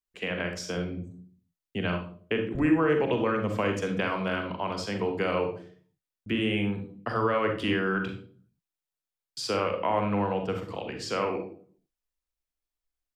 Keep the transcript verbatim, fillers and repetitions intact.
mechanics and, you know, it we were able to learn the fights and down them on a single go, being heroic geared, so on normal difficulty. So